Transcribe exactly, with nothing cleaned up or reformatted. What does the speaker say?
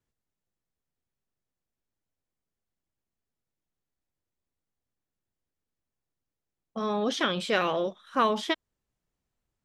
嗯，我想一下哦，好像